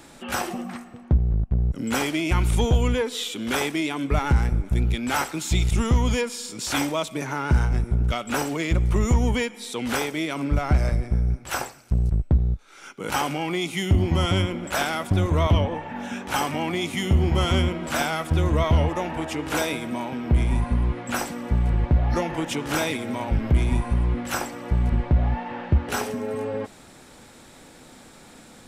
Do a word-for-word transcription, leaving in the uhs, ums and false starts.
Maybe I'm foolish, maybe I'm blind, thinking I can see through this and see what's behind. Got no way to prove it, so maybe I'm lying. But I'm only human after all. I'm only human after all. Don't put your blame on me. Don't put your blame on me.